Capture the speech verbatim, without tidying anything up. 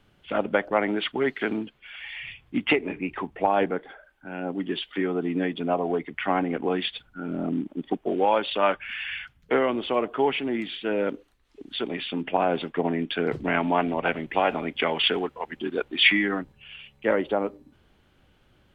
started back running this week, and he technically could play, but uh, we just feel that he needs another week of training at least, um, football-wise. So we're on the side of caution. He's uh, certainly some players have gone into round one not having played. I think Joel Selwood would probably do that this year, and Gary's done it